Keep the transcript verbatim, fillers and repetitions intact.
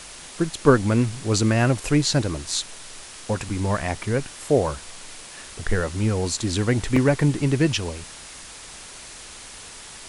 Fritz Bergmann was a man of three sentiments, or to be more accurate, four, the pair of mules deserving to be reckoned individually.